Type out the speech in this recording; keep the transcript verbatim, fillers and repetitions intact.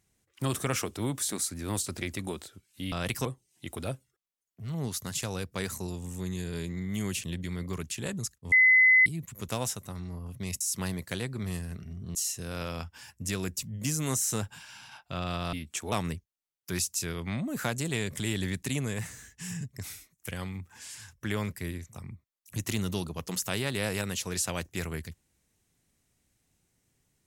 Ну вот хорошо, ты выпустился девяносто третий год. И, а, реклама. И куда? Ну, сначала я поехал в не, не очень любимый город Челябинск и попытался там вместе с моими коллегами делать бизнес и рекламный. То есть мы ходили, клеили витрины прям пленкой. Там. Витрины долго потом стояли, я, я начал рисовать первые